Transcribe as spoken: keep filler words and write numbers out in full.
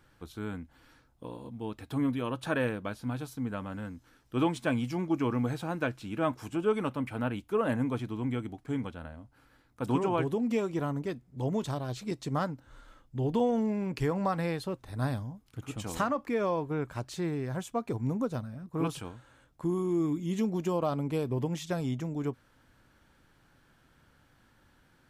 것은 어, 뭐 대통령도 여러 차례 말씀하셨습니다마는 노동시장 이중구조를 뭐 해소한다 할지 이러한 구조적인 어떤 변화를 이끌어내는 것이 노동개혁의 목표인 거잖아요. 그러니까 노조 노동개혁이라는 게 너무 잘 아시겠지만 노동개혁만 해서 되나요? 그렇죠. 산업개혁을 같이 할 수밖에 없는 거잖아요. 그렇죠. 그 이중구조라는 게 노동시장의 이중구조